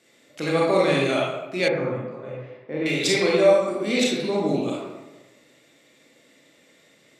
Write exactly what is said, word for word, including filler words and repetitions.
Olivat kone ja tietokonekone. Eli silloin jo viisikymmentäluvulla